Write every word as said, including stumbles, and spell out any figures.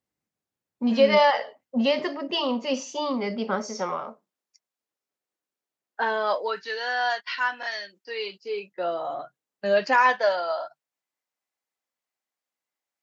你觉得嗯。你觉得这部电影最吸引你的地方是什么？呃，我觉得他们对这个哪吒的